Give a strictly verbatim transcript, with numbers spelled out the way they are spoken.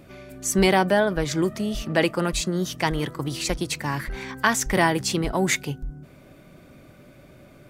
S Mirabel ve žlutých velikonočních kanírkových šatičkách a s králičími oušky.